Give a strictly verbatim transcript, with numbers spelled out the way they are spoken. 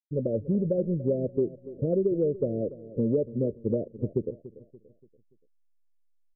about who the Vikings drafted, how did it work out, and what's next for that particular.